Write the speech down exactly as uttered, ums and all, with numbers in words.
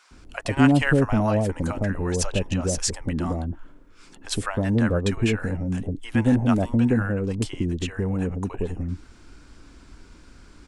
I do not care for my life in a country where such injustice can be done. His friend endeavored to assure him that even had nothing been heard of the key, the jury would have acquitted him.